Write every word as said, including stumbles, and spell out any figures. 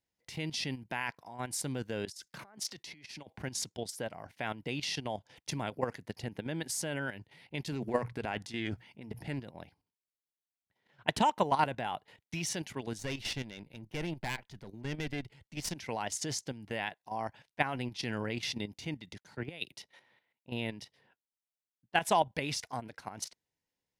tension back on some of those constitutional principles that are foundational to my work at the tenth Amendment Center and into the work that I do independently. I talk a lot about decentralization and, and getting back to the limited, decentralized system that our founding generation intended to create. And that's all based on the Constitution.